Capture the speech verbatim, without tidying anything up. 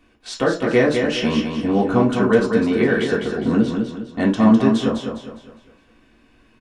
"Start the gas machine, and we'll come to rest in the air," said the woman, and Tom did so.